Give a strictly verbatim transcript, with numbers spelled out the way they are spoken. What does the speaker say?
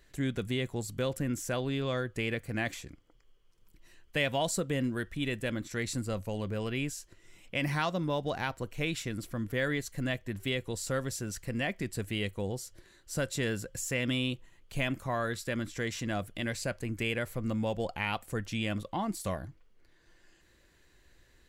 through the vehicle's built-in cellular data connection. There have also been repeated demonstrations of vulnerabilities in how the mobile applications from various connected vehicle services connected to vehicles, such as Sammy Kamkar's demonstration of intercepting data from the mobile app for G M's OnStar.